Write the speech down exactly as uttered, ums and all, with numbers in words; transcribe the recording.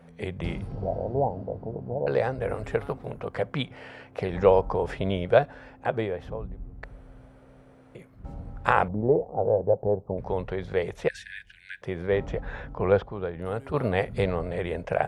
e di Leander a un certo punto capì che il gioco finiva, aveva i soldi abile, aveva già aperto un conto in Svezia, se ne è tornato in Svezia con la scusa di una tournée e non è rientrato.